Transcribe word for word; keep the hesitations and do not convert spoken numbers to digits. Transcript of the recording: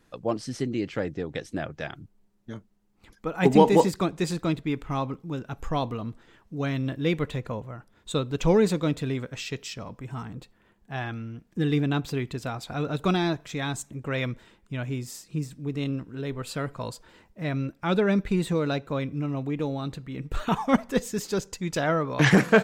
once this India trade deal gets nailed down. Yeah, but I but think what, this what... is going this is going to be a problem. Well, a problem when Labour take over. So the Tories are going to leave a shit show behind. Um, they'll leave an absolute disaster. I, I was going to actually ask Graham. You know, he's he's within Labour circles. Um, are there M Ps who are like going, no, no, we don't want to be in power. This is just too terrible.